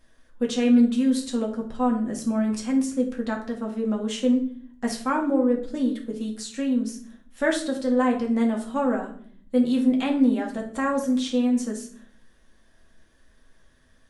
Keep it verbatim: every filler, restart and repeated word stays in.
which I am induced to look upon as more intensely productive of emotion, as far more replete with the extremes, first of delight and then of horror, than even any of the thousand chances